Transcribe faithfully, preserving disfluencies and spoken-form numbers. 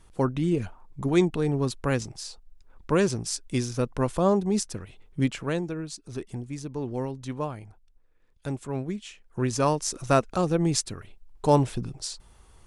For dear, Gwynplaine was presence. Presence is that profound mystery which renders the invisible world divine, and from which results that other mystery, confidence.